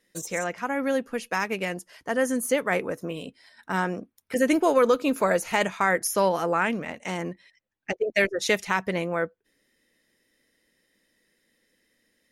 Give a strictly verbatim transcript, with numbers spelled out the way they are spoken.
here. Like, how do I really push back against that? Doesn't sit right with me. Um, because I think what we're looking for is head, heart, soul alignment. And I think there's a shift happening where